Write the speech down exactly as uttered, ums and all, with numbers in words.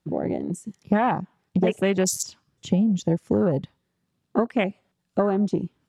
organs. Yeah. I guess like, they just change. They're fluid. Okay. O M G.